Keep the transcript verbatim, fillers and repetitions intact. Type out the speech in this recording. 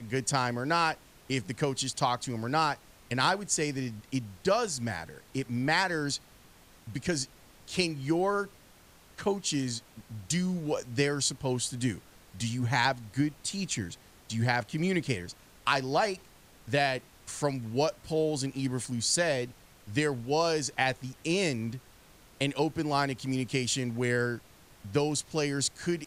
a good time or not, if the coaches talk to him or not. And I would say that it, it does matter. It matters because can your coaches do what they're supposed to do? Do you have good teachers? Do you have communicators? I like that from what Poles and Eberflus said, there was at the end an open line of communication where those players could